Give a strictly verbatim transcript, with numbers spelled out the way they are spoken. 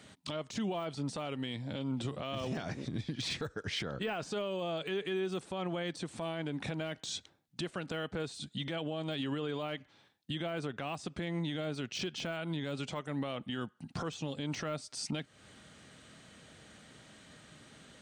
I have two wives inside of me, and uh, yeah, sure, sure. Yeah, so uh, it, it is a fun way to find and connect different therapists. You get one that you really like. You guys are gossiping. You guys are chit-chatting. You guys are talking about your personal interests. Next.